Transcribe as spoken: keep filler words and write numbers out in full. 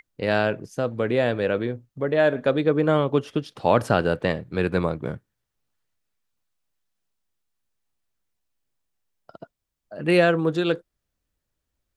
यार सब बढ़िया है मेरा भी। बट यार कभी कभी ना कुछ कुछ थॉट्स आ जाते हैं मेरे दिमाग में। अरे यार मुझे लग